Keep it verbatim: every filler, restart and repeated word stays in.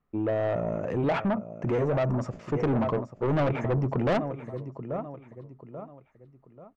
ال- اللحمه تجهزها بعد ما صفيت المكرونه والحاجات دي كلها.